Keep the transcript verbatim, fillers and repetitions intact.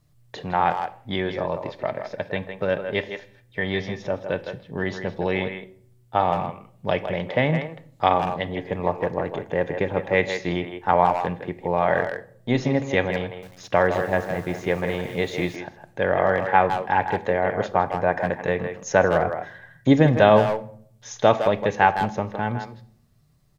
to not use all of these products. I think that if you're using stuff that's reasonably um, like maintained, um, and you can look at like if they have a GitHub page, see how often people are using it, see how many stars it has, maybe see how many issues there are and how active they are responding to that kind of thing, et cetera. Even though stuff like this happens sometimes,